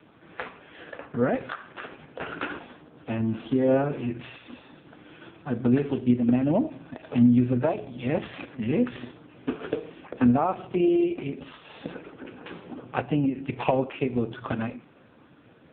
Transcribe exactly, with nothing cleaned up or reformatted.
Right? And here it's, I believe, would be the manual and user guide. Yes, it is. And lastly, it's, I think it's the power cable to connect